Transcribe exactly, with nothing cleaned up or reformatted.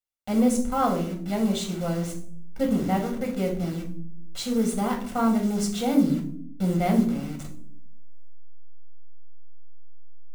And Miss Polly, young as she was, couldn't never forgive him. She was that fond of Miss Jenny in them days.